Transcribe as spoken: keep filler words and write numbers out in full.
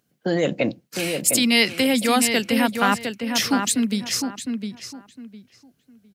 fødehjælpen. Stine, det her jordskælv, det har dræbt tusindvis.